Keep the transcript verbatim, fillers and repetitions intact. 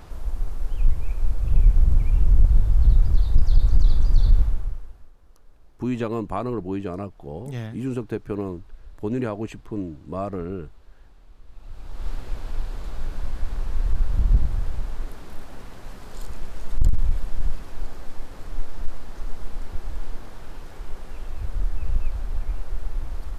부의장은 반응을 보이지 않았고 예. 이준석 대표는 본인이 하고 싶은 말을